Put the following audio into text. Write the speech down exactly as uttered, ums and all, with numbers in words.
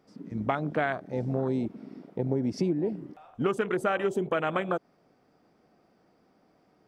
En banca es muy, es muy visible. Los empresarios en Panamá en